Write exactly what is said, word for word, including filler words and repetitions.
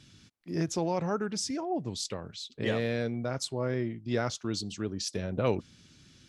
it's a lot harder to see all of those stars. Yeah. And that's why the asterisms really stand out.